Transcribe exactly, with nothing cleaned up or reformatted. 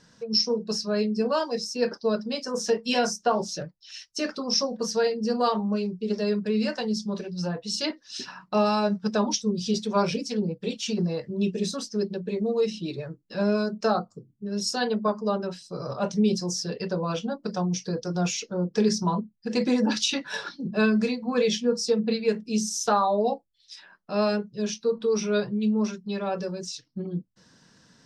ушел по своим делам, и все, кто отметился и остался. Те, кто ушел по своим делам, мы им передаем привет, они смотрят в записи, потому что у них есть уважительные причины не присутствовать на прямом эфире. Так, Саня Бакланов отметился, это важно, потому что это наш талисман этой передачи. Григорий шлет всем привет из САО, что тоже не может не радовать.